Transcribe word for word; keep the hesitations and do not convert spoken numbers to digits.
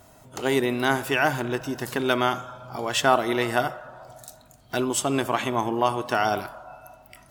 غير النافعة التي تكلم أو أشار إليها المصنف رحمه الله تعالى.